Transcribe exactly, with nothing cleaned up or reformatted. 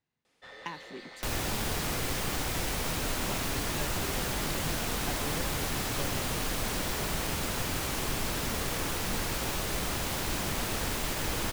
athlete.